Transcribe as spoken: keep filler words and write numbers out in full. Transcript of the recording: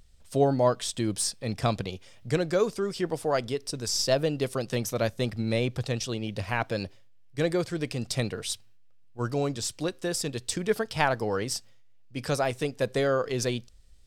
for Mark Stoops and company. I'm going to go through here before I get to the seven different things that I think may potentially need to happen. I'm going to go through the contenders. We're going to split this into two different categories because I think that there is a